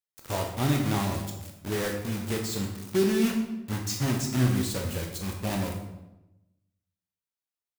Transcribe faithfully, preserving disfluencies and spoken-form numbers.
called Unacknowledged, where he gets some pretty intense interview subjects in the form of